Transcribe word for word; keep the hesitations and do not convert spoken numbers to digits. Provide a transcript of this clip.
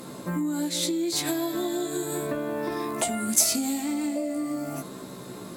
我时常筑前